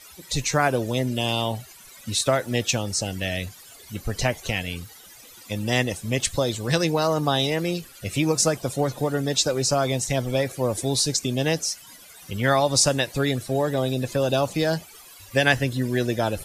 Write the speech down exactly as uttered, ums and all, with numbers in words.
to try to win now. You start Mitch on Sunday. You protect Kenny. And then if Mitch plays really well in Miami, if he looks like the fourth quarter Mitch that we saw against Tampa Bay for a full sixty minutes, and you're all of a sudden at three and four going into Philadelphia, then I think you really got to